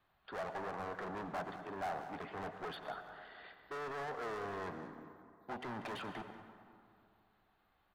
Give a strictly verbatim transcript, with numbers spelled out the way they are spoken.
Tú al gobierno de Kermit va en la dirección opuesta. Pero eh, Putin, que es un tipo